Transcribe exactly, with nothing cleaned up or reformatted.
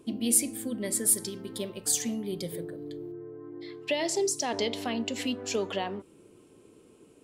the basic food necessity became extremely difficult. Prayasam started Find to Feed program